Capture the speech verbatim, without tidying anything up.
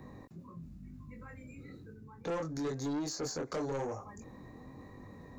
торт для дениса соколова